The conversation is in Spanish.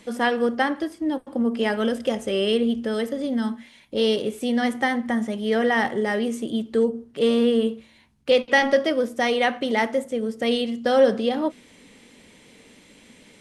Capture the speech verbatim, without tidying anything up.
no salgo tanto, sino como que hago los quehaceres y todo eso, sino eh, si no es tan, tan seguido la, la bici. ¿Y tú eh, qué tanto te gusta ir a Pilates? ¿Te gusta ir todos los días o